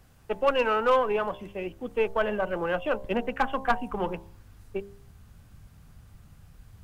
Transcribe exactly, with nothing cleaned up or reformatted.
se ponen o no, digamos, si se discute cuál es la remuneración. En este caso casi como que...